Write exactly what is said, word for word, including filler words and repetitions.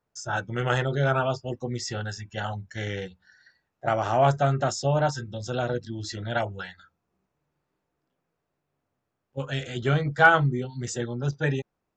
O sea, tú me imagino que ganabas por comisiones y que aunque trabajabas tantas horas, entonces la retribución era buena. O- eh, eh, yo, en cambio, mi segunda experiencia